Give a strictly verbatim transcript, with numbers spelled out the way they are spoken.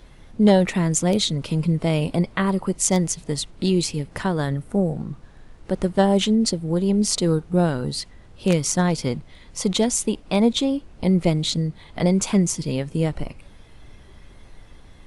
No translation can convey an adequate sense of this beauty of color and form, but the versions of William Stewart Rose, here cited, suggest the energy, invention, and intensity of the epic.